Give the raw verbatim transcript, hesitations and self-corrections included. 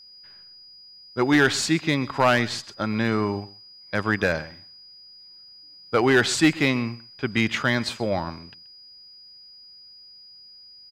that we are seeking Christ anew every day, that we are seeking to be transformed,